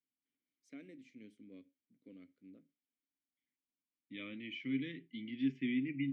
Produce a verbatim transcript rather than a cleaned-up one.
Sen ne düşünüyorsun bu, bu konu hakkında? Yani şöyle, İngilizce seviyeni bil